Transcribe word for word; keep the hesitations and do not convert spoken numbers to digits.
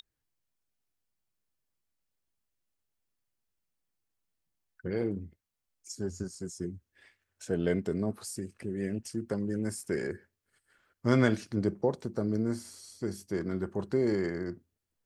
Ok. Sí, sí, sí, sí. Excelente, ¿no? Pues sí, qué bien. Sí, también este. Bueno, en el, el deporte también es, este, en el deporte.